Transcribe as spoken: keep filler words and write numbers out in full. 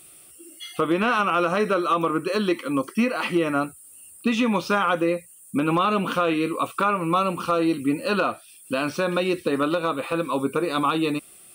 فبناء على هيدا الأمر بدي أقول لك إنه كتير أحيانا تيجي مساعدة من مار مخايل، وأفكار من مار مخايل بينقلها لإنسان ميت تيبلغها بحلم أو بطريقة معينة